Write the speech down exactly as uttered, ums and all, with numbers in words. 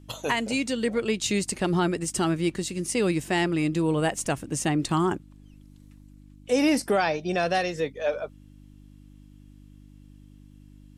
And do you deliberately choose to come home at this time of year because you can see all your family and do all of that stuff at the same time? It is great. You know, that is a... a